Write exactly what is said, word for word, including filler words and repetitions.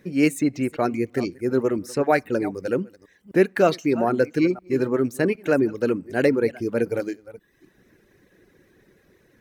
ACT பிராந்தியத்தில் எதிர்வரும் செவ்வாய்க்கிழமை முதலும் தெற்கு ஆஸ்திரேலிய மாநிலத்தில் எதிர்வரும் சனிக்கிழமை முதலும் நடைமுறைக்கு வருகிறது.